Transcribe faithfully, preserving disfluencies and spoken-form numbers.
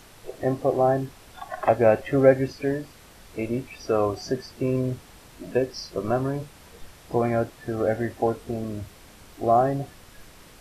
input line. I've got two registers, eight each, so sixteen bits of memory going out to every fourteen line.